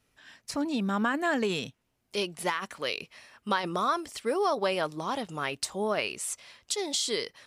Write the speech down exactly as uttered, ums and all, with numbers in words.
从你妈妈那里。Exactly. My mom threw away a lot of my toys. 正是